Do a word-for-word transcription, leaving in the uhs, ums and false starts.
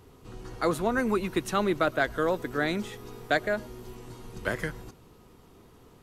I was wondering what you could tell me about that girl at the Grange, Becca? Becca?